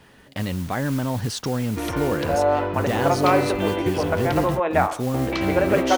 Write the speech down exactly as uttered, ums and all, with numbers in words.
And environmental historian Flores dazzles with his vivid, informed, and rich